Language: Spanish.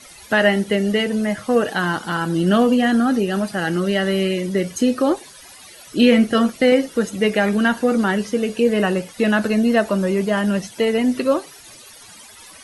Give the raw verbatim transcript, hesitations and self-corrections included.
para entender mejor a, a mi novia, ¿no? Digamos, a la novia de, del chico. Y entonces, pues de que de alguna forma a él se le quede la lección aprendida cuando yo ya no esté dentro.